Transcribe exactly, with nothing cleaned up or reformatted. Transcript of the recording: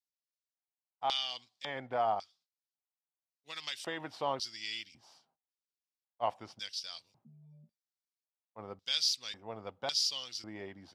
Um, and uh, one of my favorite songs of the eighties off this next album. One of the best, my, one of the best songs of the eighties